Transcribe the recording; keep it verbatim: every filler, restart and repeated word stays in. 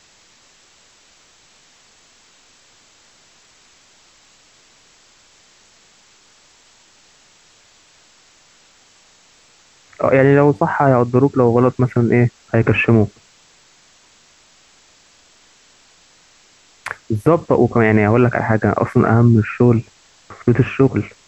اه يعني لو صح هيقدروك، لو غلط مثلا ايه هيكشموك. بالظبط. وكمان يعني هقول لك على حاجة، أصلا أهم من الشغل تخطيط الشغل.